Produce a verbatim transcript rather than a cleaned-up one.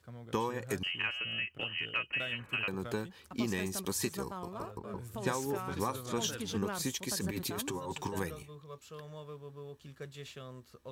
Той е едната и неин спасител, цяло властващ над всички събития в това откровение.